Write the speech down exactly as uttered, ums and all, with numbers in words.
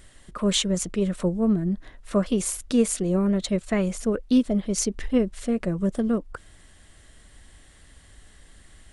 Of course she was a beautiful woman, for he scarcely honoured her face or even her superb figure with a look.